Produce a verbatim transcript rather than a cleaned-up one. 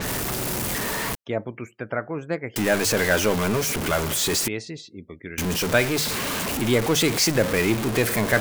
Και από τους τετρακόσιες δέκα χιλιάδες εργαζόμενους του κλάδου της εστίασης, είπε ο κ. Μητσοτάκης, οι διακόσιοι εξήντα περίπου τέθηκαν